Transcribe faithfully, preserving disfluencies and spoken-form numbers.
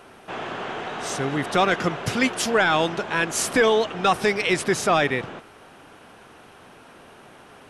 So we've done a complete round and still nothing is decided.